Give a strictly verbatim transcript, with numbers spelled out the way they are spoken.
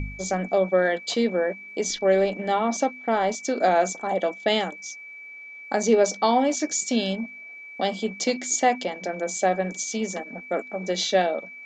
as an overachiever is really no surprise to us Idol fans, as he was only sixteen when he took second on the seventh season of the show.